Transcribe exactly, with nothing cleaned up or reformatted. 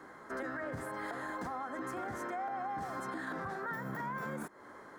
to rest all the tear stains on my face.